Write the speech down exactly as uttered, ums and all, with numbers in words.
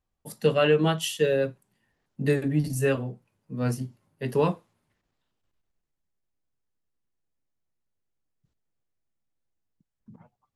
remportera le match euh, de huit zéro. Vas-y. Et toi?